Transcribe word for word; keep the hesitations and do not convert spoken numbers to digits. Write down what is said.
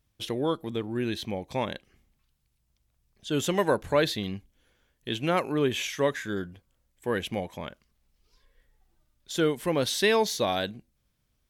to work with a really small client. So some of our pricing is not really structured for a small client. So from a sales side,